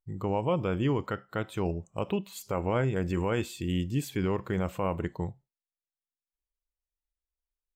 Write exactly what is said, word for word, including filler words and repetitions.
Голова давила как котел, а тут вставай, одевайся и иди с Федоркой на фабрику.